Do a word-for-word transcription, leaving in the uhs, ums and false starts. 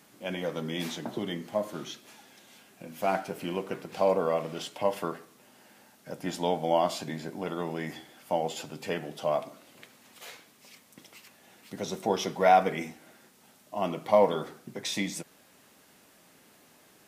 any other means, including puffers. In fact, if you look at the powder out of this puffer at these low velocities, it literally falls to the tabletop because the force of gravity on the powder exceeds the